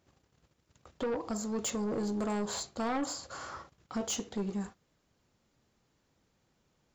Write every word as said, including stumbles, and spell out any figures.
кто озвучивал из бравл старс а четыре